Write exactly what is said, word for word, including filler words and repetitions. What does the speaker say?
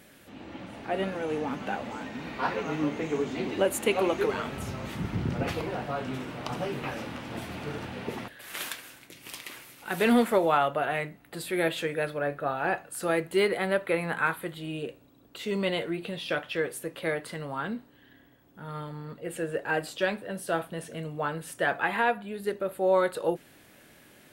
I didn't really want that one. I didn't even think it was you. Let's take a look around. I've been home for a while, but I just figured I'd show you guys what I got. So I did end up getting the ApHogee two minute Reconstructure. It's the keratin one. Um, it says it adds strength and softness in one step. I have used it before. It's